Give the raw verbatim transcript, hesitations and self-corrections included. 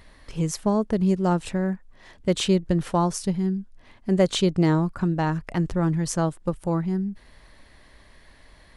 his fault that he loved her, that she had been false to him, and that she had now come back and thrown herself before him?